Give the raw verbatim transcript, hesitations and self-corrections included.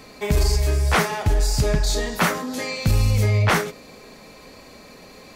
Searching for meaning.